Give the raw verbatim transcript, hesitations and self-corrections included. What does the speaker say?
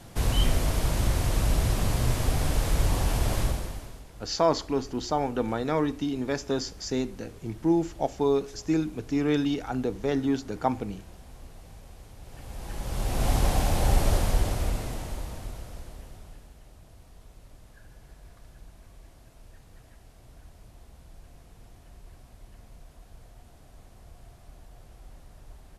A source close to some of the minority investors said the improved offer still materially undervalues the company.